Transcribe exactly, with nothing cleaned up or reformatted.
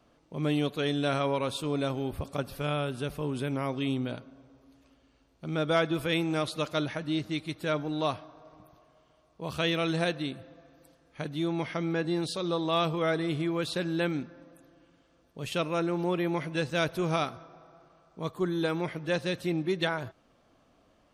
ومن يطع الله ورسوله فقد فاز فوزا عظيما. أما بعد، فإن أصدق الحديث كتاب الله، وخير الهدي هدي محمد صلى الله عليه وسلم، وشر الأمور محدثاتها، وكل محدثة بدعة،